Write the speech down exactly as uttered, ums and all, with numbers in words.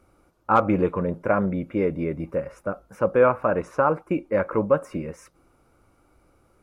Abile con entrambi i piedi e di testa, sapeva fare salti e acrobazie.